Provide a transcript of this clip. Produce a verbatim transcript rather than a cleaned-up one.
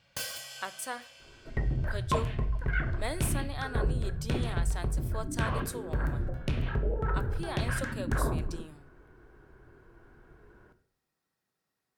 Ata, Kwadwo, Mensa ne Ana ne yedin a Asantefo tade to wɔn ma. Apia enso ka abusua din.